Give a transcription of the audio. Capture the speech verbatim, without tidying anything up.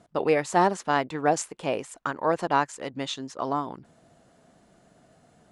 but we are satisfied to rest the case on orthodox admissions alone.